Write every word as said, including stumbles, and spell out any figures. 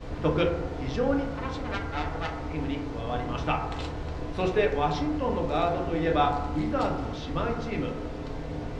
非常に楽しみなガードがチームに加わりました。そしてワシントンのガードといえばウィザーズの姉妹チーム